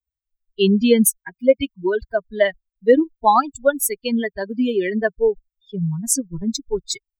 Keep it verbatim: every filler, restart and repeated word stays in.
Indians athletic world கப்ல வெறும் point one செகண்ட்ல தகுதியை இழந்தப்போ என் மனசு உடைஞ்சு போச்சு.